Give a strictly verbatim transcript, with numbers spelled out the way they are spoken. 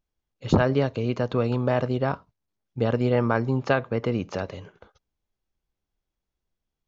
Esaldiak editatu egin behar dira, behar diren baldintzak bete ditzaten.